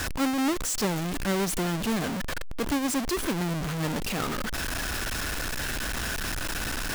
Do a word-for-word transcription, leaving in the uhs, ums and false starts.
On the next day I was there again, but there was a different man behind the counter.